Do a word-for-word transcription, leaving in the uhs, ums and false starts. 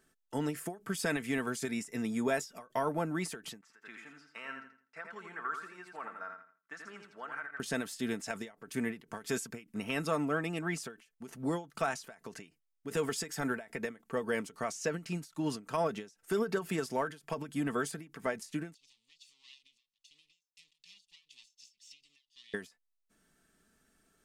Only four percent of universities in the U S are R one research institutions, and Temple University is one of them. This means one hundred percent of students have the opportunity to participate in hands-on learning and research with world-class faculty. With over six hundred academic programs across seventeen schools and colleges, Philadelphia's largest public university provides students with a rich variety of opportunities and allows graduates to succeed in their careers.